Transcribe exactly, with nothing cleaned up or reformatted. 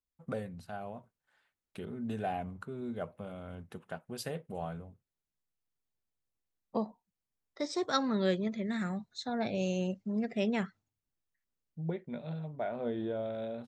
bên sao á, kiểu đi làm cứ gặp ờ, trục trặc với sếp hoài luôn. Ồ, thế sếp ông là người như thế nào? Sao lại như thế nhỉ? Không biết nữa bạn ơi, ờ,